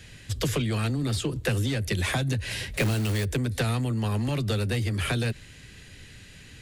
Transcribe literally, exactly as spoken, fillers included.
الطفل يعانون سوء تغذية الحاد، كما أنه يتم التعامل مع مرضى لديهم حالات